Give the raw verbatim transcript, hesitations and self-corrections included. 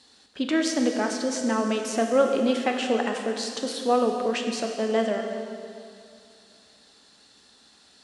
Petrus and Augustus now made several ineffectual efforts to swallow portions of the leather.